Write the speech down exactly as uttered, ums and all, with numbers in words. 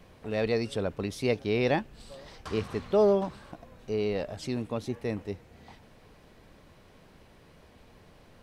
Le habría dicho a la policía que era, este, todo eh, ha sido inconsistente.